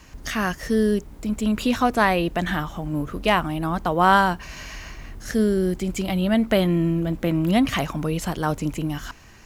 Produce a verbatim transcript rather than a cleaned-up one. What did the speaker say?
ค่ะคือจริงๆพี่เข้าใจปัญหาของหนูทุกอย่างเลยเนาะแต่ว่าคือจริงๆอันนี้มันเป็นมันเป็นเงื่อนไขของบริษัทเราจริงๆอะค่ะ